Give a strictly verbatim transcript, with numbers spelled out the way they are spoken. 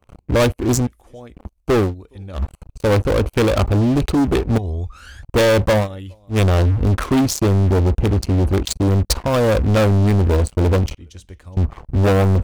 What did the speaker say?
life isn't quite full enough. So I thought I'd fill it up a little bit more, thereby, you know, increasing the rapidity with which the entire known universe will eventually just become one